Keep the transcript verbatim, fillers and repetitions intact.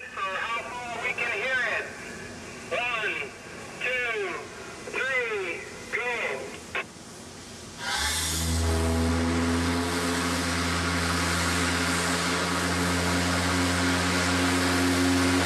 How far we can hear it? One, two, three, go.